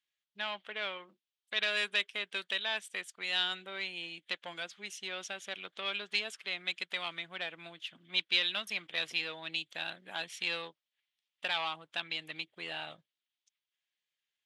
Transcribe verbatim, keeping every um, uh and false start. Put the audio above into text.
No, pero, pero desde que tú te la estés cuidando y te pongas juiciosa a hacerlo todos los días, créeme que te va a mejorar mucho. Mi piel no siempre ha sido bonita, ha sido trabajo también de mi cuidado.